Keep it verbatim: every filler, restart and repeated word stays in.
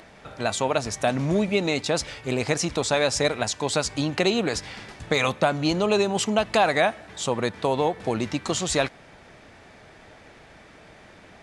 Las obras están muy bien hechas, el ejército sabe hacer las cosas increíbles, pero también no le demos una carga, sobre todo político-social.